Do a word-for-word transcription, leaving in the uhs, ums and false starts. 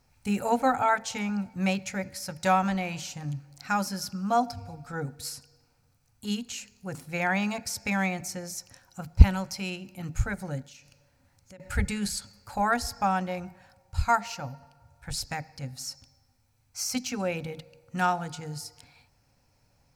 The overarching matrix of domination houses multiple groups, each with varying experiences of penalty and privilege that produce corresponding partial perspectives, situated knowledges,